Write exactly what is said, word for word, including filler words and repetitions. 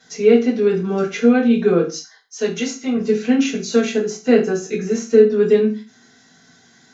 associated with mortuary goods, suggesting differential social status existed within